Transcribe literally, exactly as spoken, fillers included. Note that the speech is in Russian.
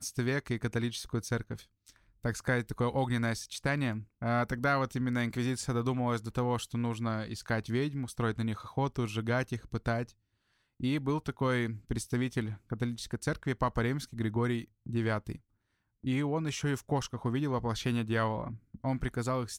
девятнадцатый век и католическую церковь. Так сказать, такое огненное сочетание. А тогда вот именно инквизиция додумалась до того, что нужно искать ведьм, устроить на них охоту, сжигать их, пытать. И был такой представитель католической церкви, Папа Римский Григорий девятый. И он еще и в кошках увидел воплощение дьявола. Он приказал их